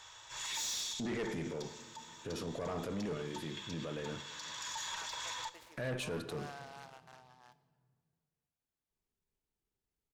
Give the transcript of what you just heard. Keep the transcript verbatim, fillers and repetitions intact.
Di che tipo? Ce ne sono quaranta milioni di tipi di balene. Eh certo.